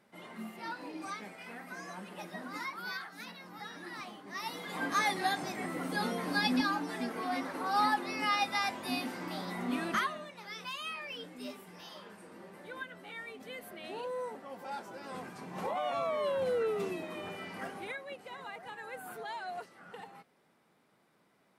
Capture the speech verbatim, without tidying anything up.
I love it so much. I want to go on all the rides at Disney. You I want to marry Disney. You want to marry Disney? Woo, go fast now. Woo! Here we go. I thought it was slow.